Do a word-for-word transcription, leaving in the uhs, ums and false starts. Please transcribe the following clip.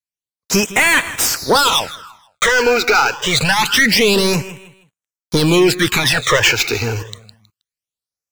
He acts. Wow. Prayer moves God. He's not your genie. He moves because you're precious to him.